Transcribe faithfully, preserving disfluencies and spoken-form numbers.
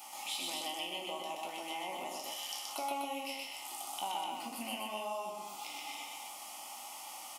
She marinated bell pepper in there with garlic, um, coconut oil,